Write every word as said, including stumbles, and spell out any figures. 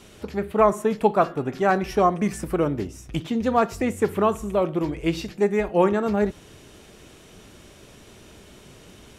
ve Fransa'yı tokatladık. Yani şu an bir sıfır öndeyiz. İkinci maçta ise Fransızlar durumu eşitledi. Oynanan harita